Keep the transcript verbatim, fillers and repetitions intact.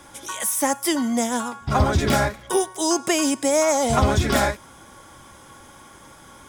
Yes, I do now. I want you back. Ooh, ooh, baby. I want you back.